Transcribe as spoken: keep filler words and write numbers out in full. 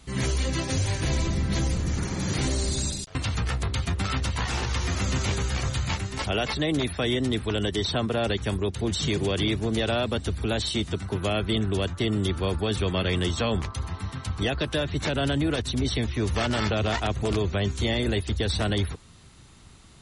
Alatsinainy faheniny volana Desambra raika amby roapolo sy roa arivo miarahaba tompoko lahy sy tompoko vavy ny lohateniny vaovao zao maraina izao. Miakatra fitsarana an'io raha tsy misy ny fiovana ny rara Apollo vingt et un ilay fikasana